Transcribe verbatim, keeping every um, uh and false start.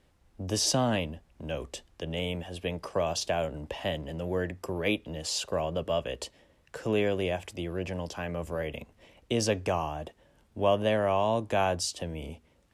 The sign, note, the name has been crossed out in pen and the word greatness scrawled above it, clearly after the original time of writing, is a god. Well, they're all gods to me.